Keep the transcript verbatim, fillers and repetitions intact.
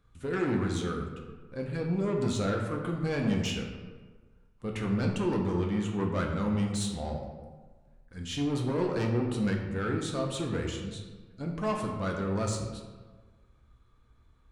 very reserved, and had no desire for companionship. But her mental abilities were by no means small, and she was well able to make various observations and profit by their lessons.